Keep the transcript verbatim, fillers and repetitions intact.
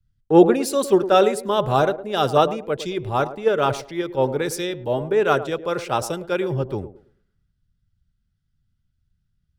ઓગણીસસો સુડતાલીસમાં ભારતની આઝાદી પછી ભારતીય રાષ્ટ્રીય કોંગ્રેસે બોમ્બે રાજ્ય પર શાસન કર્યું હતું.